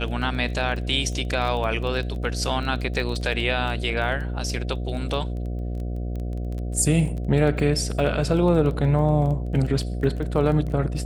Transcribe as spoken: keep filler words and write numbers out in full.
alguna meta artística o algo de tu persona que te gustaría llegar a cierto punto? Sí, mira que es, es algo de lo que no, en res- respecto al ámbito artístico,